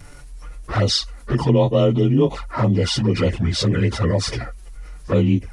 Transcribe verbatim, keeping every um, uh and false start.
پس به کلاهبرداری و همدستی با جک میسن اعتراض کرد، ولی